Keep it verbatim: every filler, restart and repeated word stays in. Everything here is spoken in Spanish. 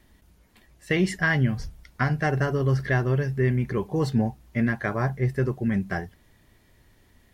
Seis años han tardado los creadores de Microcosmo en acabar este documental.